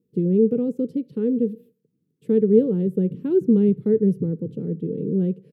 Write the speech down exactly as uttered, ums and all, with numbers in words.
doing, but also take time to try to realize, like, how's my partner's marble jar doing? Like,